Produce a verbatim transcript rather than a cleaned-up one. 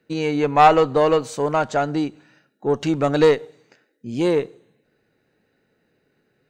یہ مال و دولت، سونا چاندی، کوٹھی بنگلے، یہ